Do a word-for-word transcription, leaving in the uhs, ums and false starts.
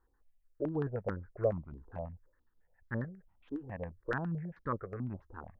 always a very grumbly time, and she had a brand new stock of them this time.